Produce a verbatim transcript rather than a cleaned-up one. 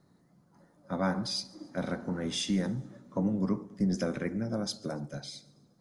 Abans es reconeixien com un grup dins del regne de les plantes.